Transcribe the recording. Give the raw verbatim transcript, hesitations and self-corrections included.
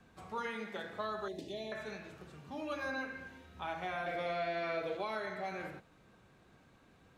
Spring, got carbureted the gas in and just put some coolant in it. I have uh, the wiring kind of